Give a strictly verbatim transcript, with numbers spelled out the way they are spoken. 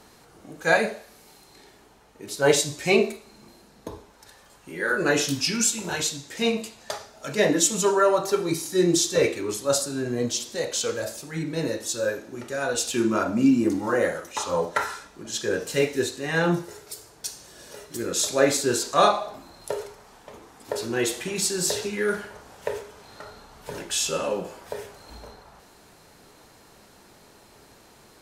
Okay, it's nice and pink here, nice and juicy, nice and pink. Again, this was a relatively thin steak. It was less than an inch thick, so that three minutes uh, we got us to uh, medium rare. So we're just going to take this down. We're going to slice this up. Some nice pieces here, like so.